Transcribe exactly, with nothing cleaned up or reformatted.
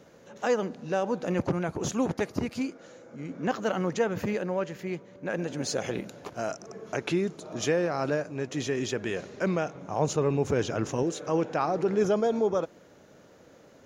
أيضا لابد أن يكون هناك أسلوب تكتيكي نقدر أن نجابه فيه، أن نواجه فيه النجم الساحلي. أكيد جاي على نتيجة إيجابية، إما عنصر المفاجأة الفوز أو التعادل لزمان مباراة.